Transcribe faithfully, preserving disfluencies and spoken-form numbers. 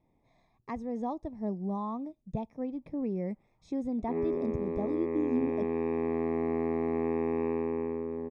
As a result of her long, decorated career, she was inducted into the W V U